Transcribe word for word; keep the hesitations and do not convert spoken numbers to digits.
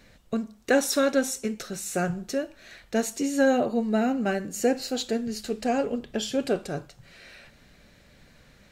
Und das war das Interessante, dass dieser Roman mein Selbstverständnis total und erschüttert hat.